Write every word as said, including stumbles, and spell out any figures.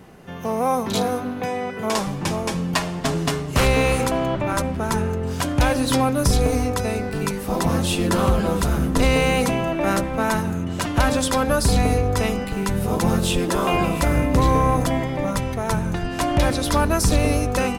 Oh, oh, oh, oh. Hey, Papa, I just wanna say thank you for watching all over me. Hey, Papa, I just wanna say thank you for watching all over me. Oh, Papa, I just wanna say thank you.